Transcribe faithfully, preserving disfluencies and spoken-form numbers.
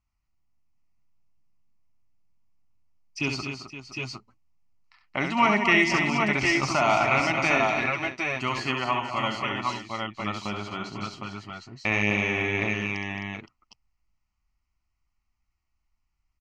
Sí, eso, sí, eso, sí, eso. El último viaje que hice muy interesante, o sea, realmente, realmente yo sí he viajado fuera del país, fuera del país varias veces, unas varias veces. Eh,